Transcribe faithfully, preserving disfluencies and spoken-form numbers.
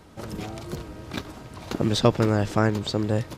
I'm just hoping that I find him someday.